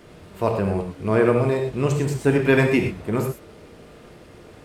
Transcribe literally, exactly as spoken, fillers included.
Foarte mult. Noi români nu știm să sărim preventiv. Că nu